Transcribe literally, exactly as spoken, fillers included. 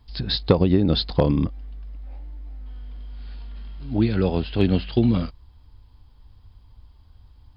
Storie Nostrum. Oui, alors Storie Nostrum,